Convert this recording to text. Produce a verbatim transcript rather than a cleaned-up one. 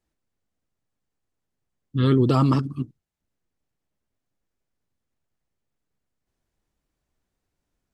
حلو ده اهم حاجه.